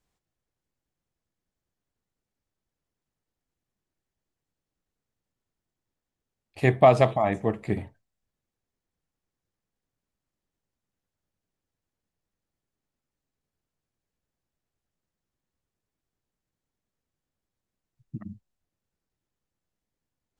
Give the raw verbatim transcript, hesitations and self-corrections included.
¿Qué pasa, Pai? ¿Por qué?